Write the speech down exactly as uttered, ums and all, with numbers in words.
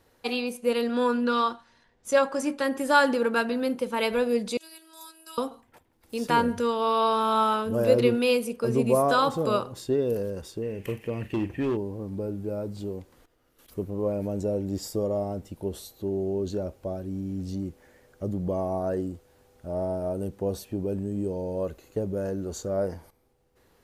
rivedere il mondo. Se ho così tanti soldi, probabilmente farei proprio il giro del mondo. Sì, Intanto vai due o a, tre Du- mesi a così di Dubai, insomma, stop. sì, sì, proprio anche di più, un bel viaggio, proprio vai a mangiare in ristoranti costosi a Parigi, a Dubai, a- nei posti più belli New York, che bello, sai.